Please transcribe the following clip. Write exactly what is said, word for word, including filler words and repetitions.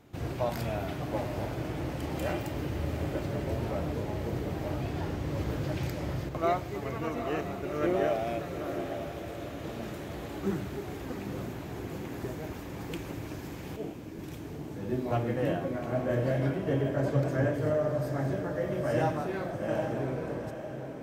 Tolnya kelompok, ya, tugas kelompok bantu untuk terima kasih. Jadi mungkin ya. Dengan adanya ini jadi password saya ke selanjutnya pakai ini Pak ya.